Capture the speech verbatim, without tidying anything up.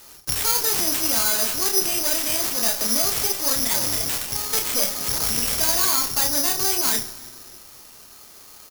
Puzzles and tiaras wouldn't be what it is without the most important element, the tip. We start off by remembering our